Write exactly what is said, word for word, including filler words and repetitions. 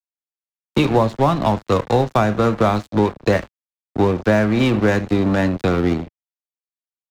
It was one of the old fiberglass boats that were very rudimentary.